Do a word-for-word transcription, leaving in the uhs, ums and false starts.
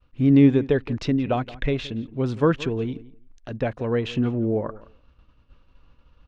He knew that their continued occupation was virtually a declaration of war.